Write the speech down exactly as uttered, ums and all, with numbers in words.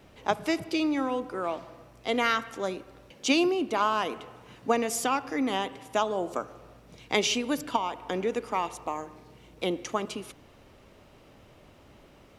A fifteen-year-old girl, an athlete. Jamie died when a soccer net fell over, and she was caught under the crossbar in twenty.